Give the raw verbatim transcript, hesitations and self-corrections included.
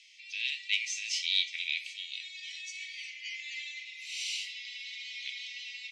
临时起意想要去。